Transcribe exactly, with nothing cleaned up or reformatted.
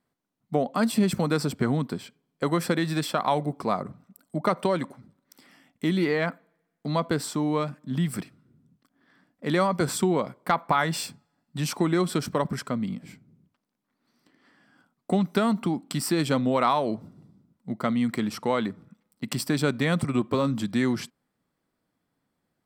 Bom, antes de responder essas perguntas, eu gostaria de deixar algo claro. O católico, ele é uma pessoa livre. Ele é uma pessoa capaz de escolher os seus próprios caminhos. Contanto que seja moral o caminho que ele escolhe e que esteja dentro do plano de Deus,